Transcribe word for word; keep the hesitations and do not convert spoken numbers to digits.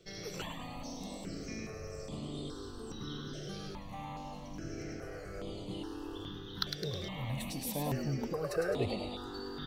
Found them quite early.